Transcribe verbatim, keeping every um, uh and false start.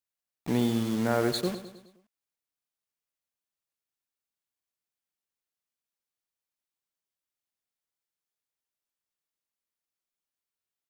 ni nada de eso.